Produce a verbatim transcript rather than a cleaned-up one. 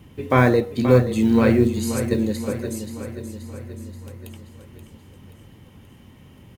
par les pilotes du noyau du système d'exploitation.